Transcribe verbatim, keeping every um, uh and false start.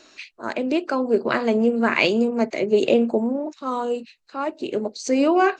Ờ, em biết công việc của anh là như vậy, nhưng mà tại vì em cũng hơi khó chịu một xíu á,